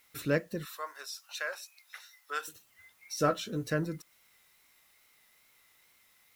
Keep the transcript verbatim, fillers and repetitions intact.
reflected from his chest with such intensity